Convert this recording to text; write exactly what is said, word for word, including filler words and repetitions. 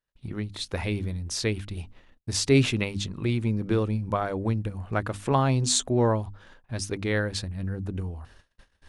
He reached the haven in safety, the station agent leaving the building by a window like a flying squirrel as the garrison entered the door.